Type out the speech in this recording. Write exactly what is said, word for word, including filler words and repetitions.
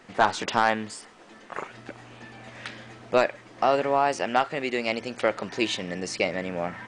faster times. But otherwise, I'm not going to be doing anything for a completion in this game anymore.